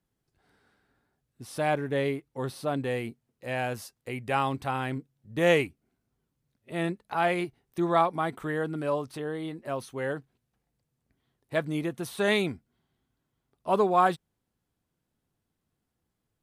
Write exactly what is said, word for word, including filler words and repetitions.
Saturday or Sunday as a downtime day. And I, throughout my career in the military and elsewhere, have needed the same. Otherwise,